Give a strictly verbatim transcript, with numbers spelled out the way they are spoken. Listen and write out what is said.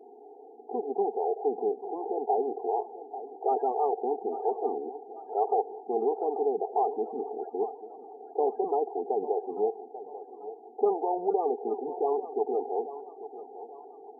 自己动手绘制青天白日图案，加上暗红锦头衬泥，然后用硫酸之类的化学剂腐蚀，再深埋土在一段时间，锃光乌亮的主题箱就变成